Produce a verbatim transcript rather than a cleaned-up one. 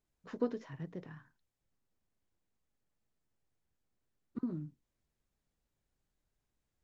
국어도 잘하더라. 음,